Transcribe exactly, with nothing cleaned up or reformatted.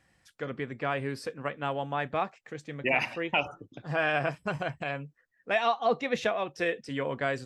It's got to be the guy who's sitting right now on my back, Christian McCaffrey. Yeah. uh, um, like I'll, I'll give a shout out to, to your guys.